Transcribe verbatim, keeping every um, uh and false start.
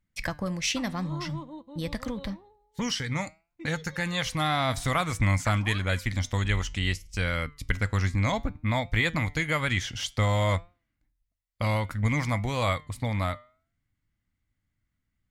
какой мужчина вам нужен. И это круто. Слушай, ну, это, конечно, все радостно, на самом деле, да, действительно, что у девушки есть э, теперь такой жизненный опыт, но при этом вот ты говоришь, что э, как бы нужно было, условно,